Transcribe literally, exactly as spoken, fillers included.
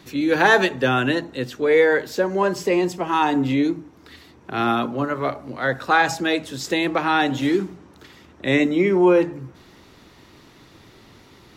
If you haven't done it, it's where someone stands behind you. Uh, one of our, our classmates would stand behind you, and you would